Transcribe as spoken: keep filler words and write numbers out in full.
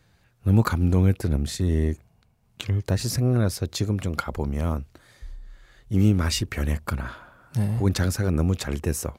너무 감동했던 음식을 다시 생각나서 지금 좀 가보면 이미 맛이 변했거나 네. 혹은 장사가 너무 잘 돼서